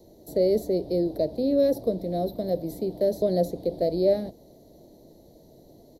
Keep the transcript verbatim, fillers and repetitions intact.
Sedes educativas, continuamos con las visitas con la Secretaría